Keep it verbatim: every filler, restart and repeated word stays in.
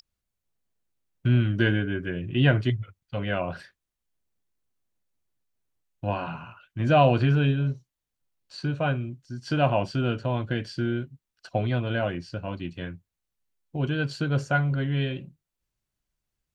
嗯，对对对对，营养均衡很重要啊。哇，你知道我其实吃饭只吃到好吃的，通常可以吃同样的料理吃好几天。我觉得吃个三个月